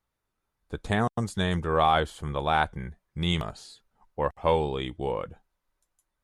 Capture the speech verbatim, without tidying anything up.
The town's name derives from the Latin "nemus", or "holy wood".